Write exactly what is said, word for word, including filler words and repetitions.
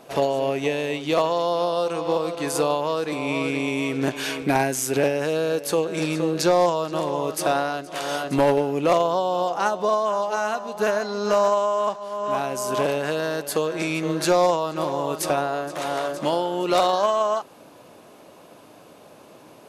پای یار بگذاریم، نظر تو این جان و تن. مولا ابا عبدالله، نظر تو این جان و تن. مولا